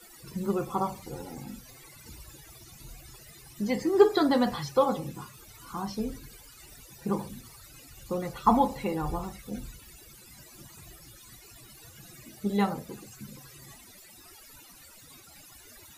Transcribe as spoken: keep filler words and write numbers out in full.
등급을 받았어요. 이제 승급전 되면 다시 떨어집니다. 다시 들어갑니다. 너네 다 못해 라고 하시고 딜량을 보겠습니다.